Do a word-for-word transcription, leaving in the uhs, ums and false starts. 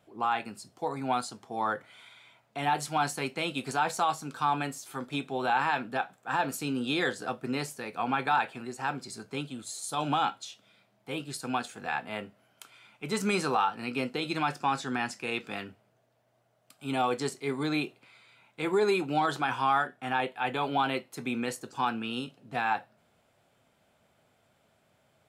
like and support who you want to support. And I just want to say thank you, because I saw some comments from people that I haven't that I haven't seen in years up in this, like, oh my God, I can't believe this happened to you. So thank you so much. Thank you so much for that. And it just means a lot. And again, thank you to my sponsor, Manscaped. And you know, it just it really it really warms my heart, and I, I don't want it to be missed upon me that